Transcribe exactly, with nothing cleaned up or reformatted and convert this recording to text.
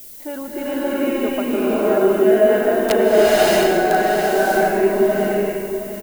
Ser útil en la fisiopatología.